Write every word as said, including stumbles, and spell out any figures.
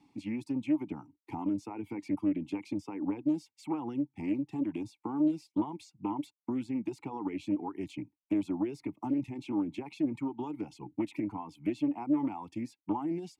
is used in Juvederm. Common side effects include injection site redness, swelling, pain, tenderness, firmness, lumps, bumps, bruising, discoloration, or itching. There's a risk of unintentional injection into a blood vessel, which can cause vision abnormalities, blindness,